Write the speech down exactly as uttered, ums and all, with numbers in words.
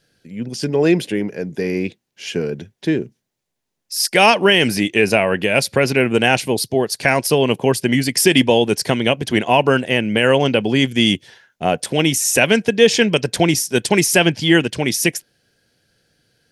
You listen to Lamestream, and they should too. Scott Ramsey is our guest, president of the Nashville Sports Council, and of course the Music City Bowl that's coming up between Auburn and Maryland. I believe the uh, twenty-seventh edition, but the twenty the twenty-seventh year, the twenty-sixth